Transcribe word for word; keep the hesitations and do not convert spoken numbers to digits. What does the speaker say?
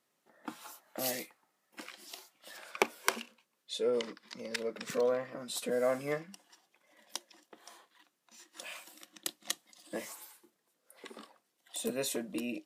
Alright. So, here's the controller. I'm going to stir it on here. There. So this would be